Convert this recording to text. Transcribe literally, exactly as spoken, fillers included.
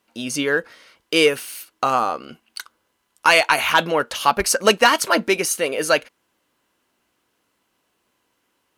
easier if um I I had more topics. Like, that's my biggest thing, is like